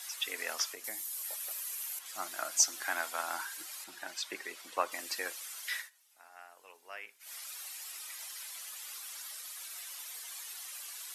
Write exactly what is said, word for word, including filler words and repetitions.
It's a J B L speaker. Oh no, it's some kind of uh, some kind of speaker you can plug into. Uh, a little light.